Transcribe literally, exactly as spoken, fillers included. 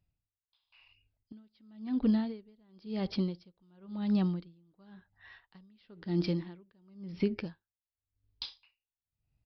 Nookimanya ngu naareeba erangi ya kinekye kumara omwanya muraingwa amaisho gangye niharugamu emiziga?